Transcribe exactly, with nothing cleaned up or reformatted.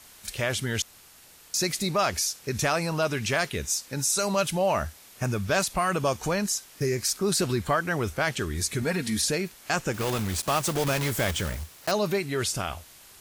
cashmere, sixty bucks, Italian leather jackets, and so much more. And the best part about Quince, they exclusively partner with factories committed to safe, ethical, and responsible manufacturing. Elevate your style